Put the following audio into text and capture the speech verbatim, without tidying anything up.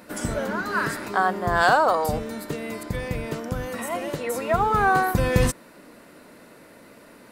I know. And here we are.